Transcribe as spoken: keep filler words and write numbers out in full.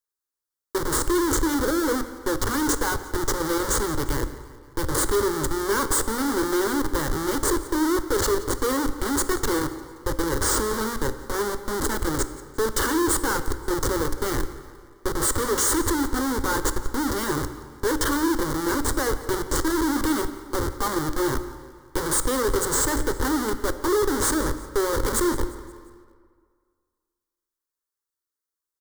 If a student screams early, their time stops until they are seen again. If a student is not screaming in a manner that makes it for the officials and inspector that they are serving their own seconds, their time stops until they're fed. If a student sits in the penalty box between them, their time does not start until the beginning of the following round. If a student is assessed a penalty but only themselves, for example,